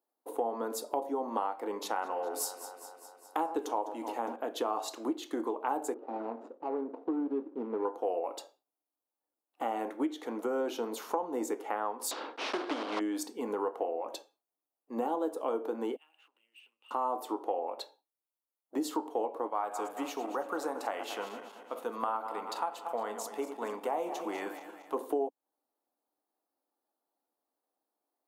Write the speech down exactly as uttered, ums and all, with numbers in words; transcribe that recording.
Performance of your marketing channels. At the top, you can adjust which Google Ads accounts are included in the report, and which conversions from these accounts should be used in the report. Now let's open the Attribution Paths report. This report provides a visual representation of the marketing touchpoints people engage with before